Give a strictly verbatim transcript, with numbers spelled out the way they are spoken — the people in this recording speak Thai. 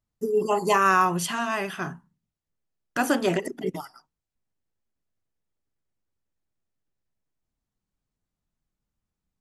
ดูยาวๆใช่ค่ะก็ส่วนใหญ่ก็จะเป็น